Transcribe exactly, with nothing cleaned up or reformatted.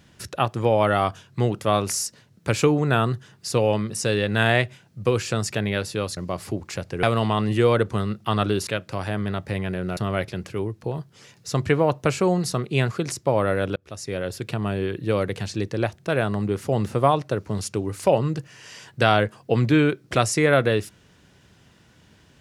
att vara motvallspersonen som säger nej, börsen ska ner så jag ska bara fortsätta. Även om man gör det på en analys, ska ta hem mina pengar nu när man verkligen tror på. Som privatperson, som enskild sparare eller placerare så kan man ju göra det kanske lite lättare än om du är fondförvaltare på en stor fond. Där om du placerar dig